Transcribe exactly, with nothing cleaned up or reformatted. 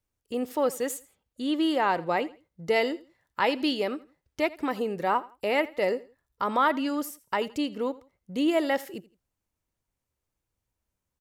Infosys, E we are Y, Dell, I B M, tech Mahindra, Airtel, Amadeus I T group, D L F